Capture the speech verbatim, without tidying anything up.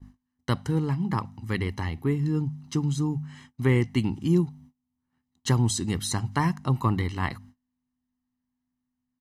Tập thơ lắng đọng về đề tài quê hương, trung du, về tình yêu. Trong sự nghiệp sáng tác, ông còn để lại